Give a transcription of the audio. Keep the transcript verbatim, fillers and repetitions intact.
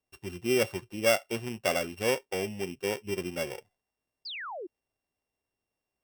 Dispositiu de sortida és un televisor o un monitor d'ordinador.